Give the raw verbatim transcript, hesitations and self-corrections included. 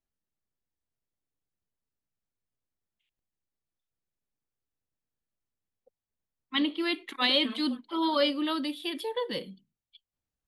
মানে কি ওই ট্রয়ের যুদ্ধ ওইগুলোও দেখিয়েছে ওটাতে?